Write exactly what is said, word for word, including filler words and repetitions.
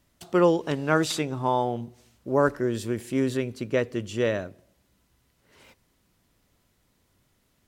Hospital and nursing home workers refusing to get the jab.